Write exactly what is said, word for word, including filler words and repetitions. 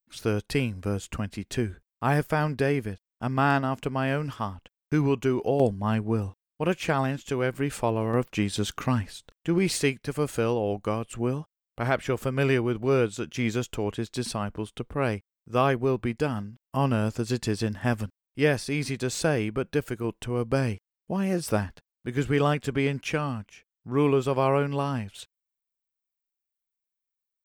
thirteen, verse twenty-two. I have found David, a man after my own heart, who will do all my will. What a challenge to every follower of Jesus Christ. Do we seek to fulfill all God's will? Perhaps you're familiar with words that Jesus taught his disciples to pray. Thy will be done, on earth as it is in heaven. Yes, easy to say, but difficult to obey. Why is that? Because we like to be in charge, rulers of our own lives.